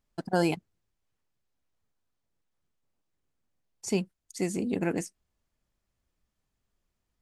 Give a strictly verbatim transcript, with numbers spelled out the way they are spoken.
otro día. Sí, sí, sí, yo creo que sí.